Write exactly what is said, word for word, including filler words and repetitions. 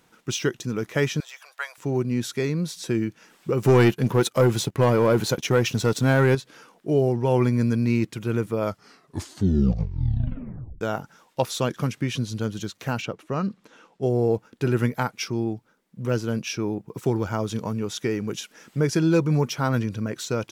restricting the locations you can bring forward new schemes to avoid, in quotes, oversupply or oversaturation in certain areas, or rolling in the need to deliver that off-site contributions in terms of just cash up front, or delivering actual residential affordable housing on your scheme, which makes it a little bit more challenging to make certain